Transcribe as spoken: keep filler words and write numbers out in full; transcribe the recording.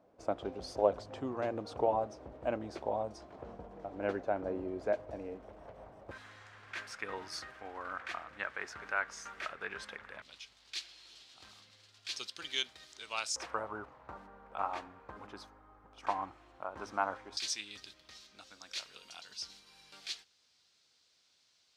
Essentially just selects two random squads, enemy squads, um, and every time they use any skills or um, yeah, basic attacks, uh, they just take damage. Um, so it's pretty good. It lasts forever, um, which is strong. Uh, it doesn't matter if you're C C, nothing like that really matters.